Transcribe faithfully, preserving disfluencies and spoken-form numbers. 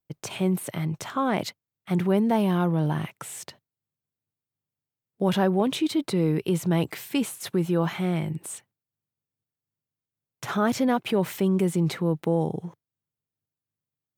tense and tight, and when they are relaxed. What I want you to do is make fists with your hands. Tighten up your fingers into a ball.